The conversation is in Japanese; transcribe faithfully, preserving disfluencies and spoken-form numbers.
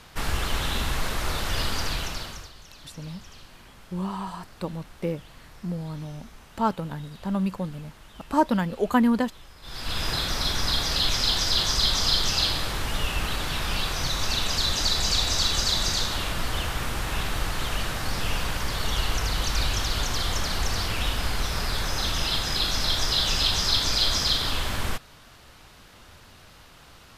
そしてね、うわーと思って、もうあのパートナーに頼み込んでね、パートナーにお金を出して